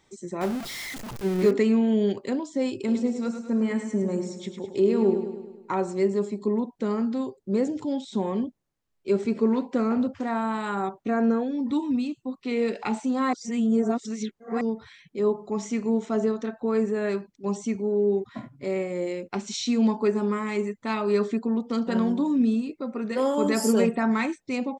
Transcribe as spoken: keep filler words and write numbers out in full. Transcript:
sabe? Eu Uhum. tenho um, eu não sei, eu não sei se você também é assim, mas tipo, eu às vezes eu fico lutando, mesmo com sono, eu fico lutando pra, pra não dormir, porque assim, ah, assim, exausto, eu, eu consigo fazer outra coisa, eu consigo é, assistir uma coisa a mais e tal, e eu fico lutando pra não Ah, dormir, pra poder, poder nossa. aproveitar mais tempo